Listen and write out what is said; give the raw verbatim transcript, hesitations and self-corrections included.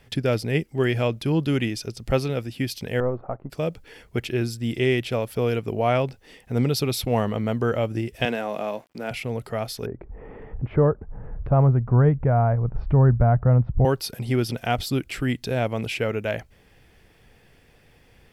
two thousand eight, where he held dual duties as the president of the Houston Aeros Hockey Club, which is the A H L affiliate of the Wild, and the Minnesota Swarm, a member of the N L L, National Lacrosse League. In short, Tom was a great guy with a storied background in sports, and he was an absolute treat to have on the show today.